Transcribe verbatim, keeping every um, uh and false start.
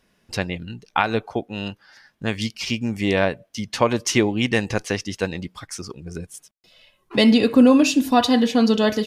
Unternehmen. Alle gucken, ne, wie kriegen wir die tolle Theorie denn tatsächlich dann in die Praxis umgesetzt. Wenn die ökonomischen Vorteile schon so deutlich